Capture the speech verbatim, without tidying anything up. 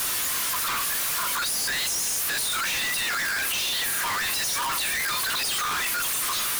Papa says that sushi is very cheap, for it is more difficult to describe.